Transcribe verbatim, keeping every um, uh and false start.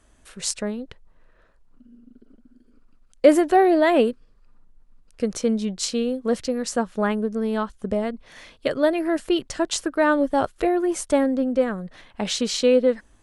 restraint. "Is it very late?" continued she, lifting herself languidly off the bed, yet letting her feet touch the ground without fairly standing down, as she shaded